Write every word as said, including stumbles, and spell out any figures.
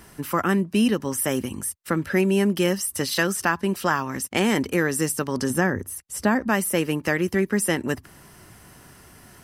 for unbeatable savings, from premium gifts to show-stopping flowers and irresistible desserts. Start by saving thirty-three percent with